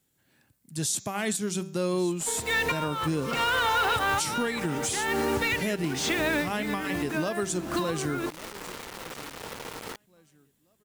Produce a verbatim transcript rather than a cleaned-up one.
despisers of those that are good, traitors, heady, high-minded, lovers of pleasure,